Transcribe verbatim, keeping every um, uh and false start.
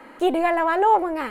กี่เดือนแล้ววะลูกมึงอ่ะ